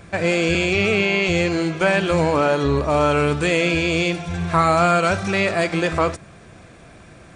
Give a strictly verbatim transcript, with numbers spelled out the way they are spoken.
بل والأرضين حارت لأجل خطأ